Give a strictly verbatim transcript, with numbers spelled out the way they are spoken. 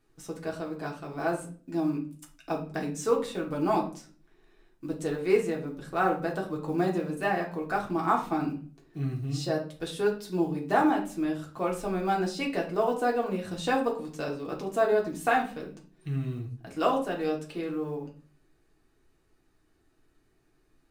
לעשות ככה וככה, ואז גם הייצוג של בנות בטלוויזיה, ובכלל, בטח בקומדיה וזה, היה כל כך מאפן, mm-hmm. שאת פשוט מורידה מעצמך כל סממן נשי, כי את לא רוצה גם להיחשב בקבוצה הזו, את רוצה להיות עם סיינפלד. Mm-hmm. את לא רוצה להיות כאילו...